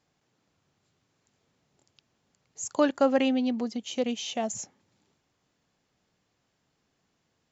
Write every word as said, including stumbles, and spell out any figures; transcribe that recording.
сколько времени будет через час